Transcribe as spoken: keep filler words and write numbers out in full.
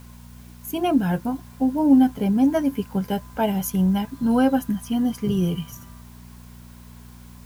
Sin embargo, hubo una tremenda dificultad para asignar nuevas naciones líderes.